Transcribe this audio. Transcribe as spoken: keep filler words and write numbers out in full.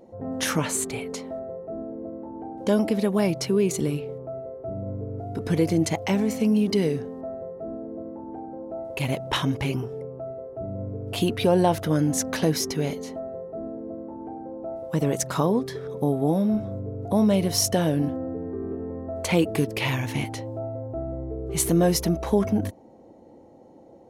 Trust it. Don't give it away too easily, but put it into everything you do. Get it pumping. Keep your loved ones close to it. Whether it's cold or warm or made of stone, take good care of it. It's the most important thing.